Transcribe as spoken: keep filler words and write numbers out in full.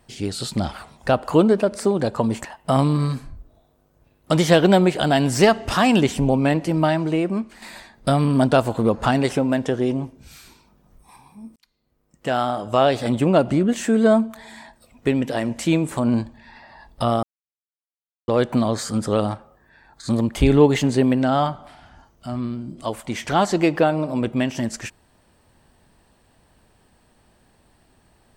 Jesus nach. Gab Gründe dazu, da komme ich. Ähm, und ich erinnere mich an einen sehr peinlichen Moment in meinem Leben. Ähm, man darf auch über peinliche Momente reden. Da war ich ein junger Bibelschüler, bin mit einem Team von äh, Leuten aus, unserer, aus unserem theologischen Seminar ähm, auf die Straße gegangen und mit Menschen ins Gespräch.